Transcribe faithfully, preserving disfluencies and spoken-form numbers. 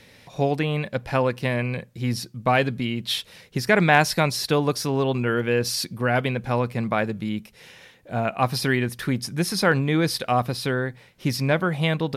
holding a pelican. He's by the beach. He's got a mask on, still looks a little nervous, grabbing the pelican by the beak. Uh, Officer Edith tweets, "This is our newest officer. He's never handled